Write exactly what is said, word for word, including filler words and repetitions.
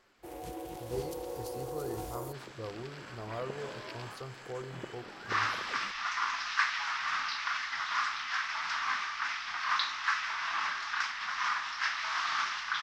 Dave es hijo de James Raúl Navarro y Constance Pauline Hawkins.